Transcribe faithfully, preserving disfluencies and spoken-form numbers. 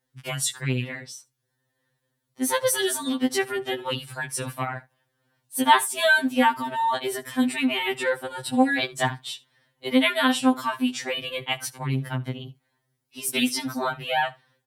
guest creators. This episode is a little bit different than what you've heard so far. Sebastian Diacono is a country manager for Latour in Dutch, an international coffee trading and exporting company. He's based in Colombia,